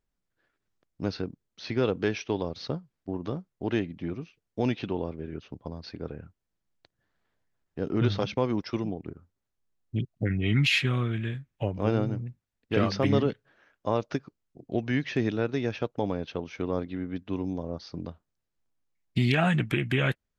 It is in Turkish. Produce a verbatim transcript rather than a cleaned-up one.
Mesela sigara beş dolarsa burada oraya gidiyoruz. on iki dolar veriyorsun falan sigaraya. Yani öyle Hı. saçma bir uçurum oluyor. O neymiş ya öyle? Aynen, Abo. aynen. Ya Ya insanları benim artık o büyük şehirlerde yaşatmamaya çalışıyorlar gibi bir durum var aslında. yani bir, bir